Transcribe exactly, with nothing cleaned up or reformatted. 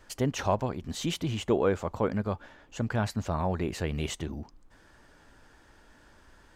Den topper i den sidste historie fra Krøniker, som Karsten Pharao læser i næste uge.